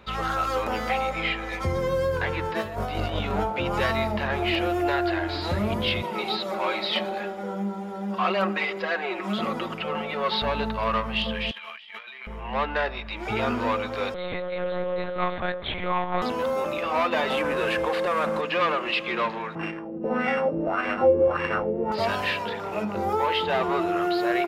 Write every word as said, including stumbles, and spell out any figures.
فرصتان پیری شده. اگه دل دیدی و بی دلیل تنگ شد نترس، هیچی نیست، پاییز شده. حالم بهتر این روزا، دکتر میگه با سالت آرامش داشته باشی، ولی ما ندیدیم، میگن وارداتیه. نظافت چی آواز میخونی؟ حال عجیبی داشت. گفتم از کجا آرامش گیر آوردی؟ سرشو تکون داد. باش دعوا دارم سر این